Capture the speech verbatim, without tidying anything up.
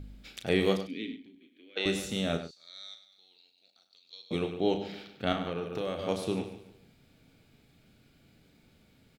Aí waktu itu aí assim a grupo kan var to a hosuru